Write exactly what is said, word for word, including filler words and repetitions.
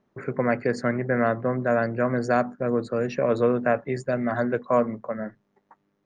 شوفی کمک رسانی به مردم در انجام ضبط و گزارش آزار و تبعیض در محل کار میکنن.